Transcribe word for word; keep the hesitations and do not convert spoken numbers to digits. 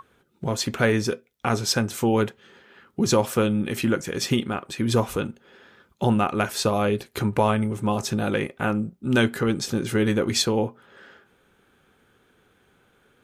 whilst he plays as a centre-forward, was often, if you looked at his heat maps, he was often on that left side, combining with Martinelli. And no coincidence, really, that we saw